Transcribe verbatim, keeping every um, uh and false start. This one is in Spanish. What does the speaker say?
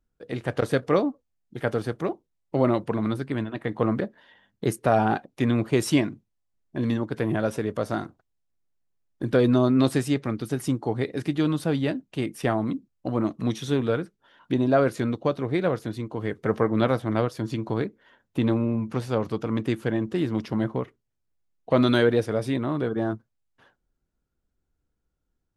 El catorce Pro, el catorce Pro, o bueno, por lo menos el que vienen acá en Colombia, está, tiene un G cien, el mismo que tenía la serie pasada. Entonces, no, no sé si de pronto es el cinco G. Es que yo no sabía que Xiaomi, o bueno, muchos celulares, viene la versión cuatro G y la versión cinco G, pero por alguna razón la versión cinco G tiene un procesador totalmente diferente y es mucho mejor. Cuando no debería ser así, ¿no? Deberían.